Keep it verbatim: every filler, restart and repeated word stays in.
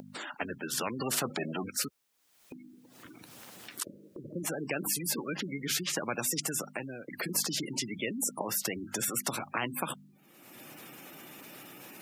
eine besondere Verbindung zu. Ich finde es eine ganz süße, ulkige Geschichte, aber dass sich das eine künstliche Intelligenz ausdenkt, das ist doch einfach